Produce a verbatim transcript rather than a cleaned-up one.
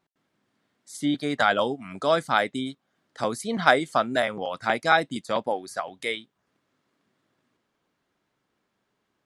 司機大佬唔該快啲，頭先喺粉嶺和泰街跌左部手機